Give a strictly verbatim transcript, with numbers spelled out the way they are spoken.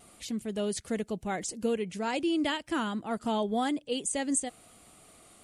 For those critical parts, go to Dryden dot com or call one eight seven seven